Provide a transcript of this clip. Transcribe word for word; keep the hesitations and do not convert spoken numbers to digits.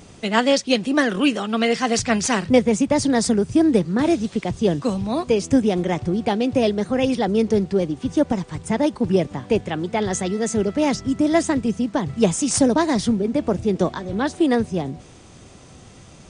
Humedades y encima el ruido no me deja descansar. Necesitas una solución de Mar Edificación. ¿Cómo? Te estudian gratuitamente el mejor aislamiento en tu edificio para fachada y cubierta. Te tramitan las ayudas europeas y te las anticipan. Y así solo pagas un veinte por ciento. Además financian.